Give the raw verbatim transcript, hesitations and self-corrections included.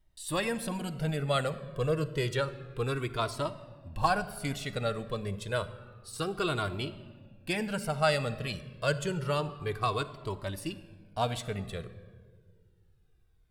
స్వయం సమృద్ధ నిర్మాణం, పునరుత్తేజ, పునర్వికాస భారత్ శీర్షికన రూపొందించిన సంకలనాన్ని కేంద్ర సహాయ మంత్రి అర్జున్ రామ్ మెఘావత్ తో కలిసి ఆవిష్కరించారు.